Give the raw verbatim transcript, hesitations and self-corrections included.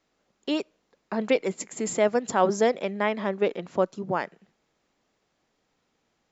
eight hundred and sixty seven thousand and nine hundred and forty one